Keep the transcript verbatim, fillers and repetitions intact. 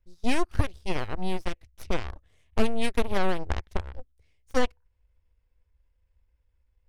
you could hear music too, and you could hear ringback tone. So like,